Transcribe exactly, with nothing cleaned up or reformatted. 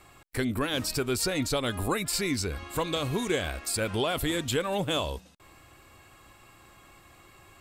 Congrats to the Saints on a great season from the Houdatts at Lafayette General Health.